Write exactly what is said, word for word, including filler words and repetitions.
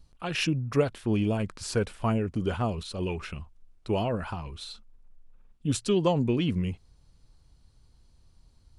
I should dreadfully like to set fire to the house, Alosha. To our house. You still don't believe me?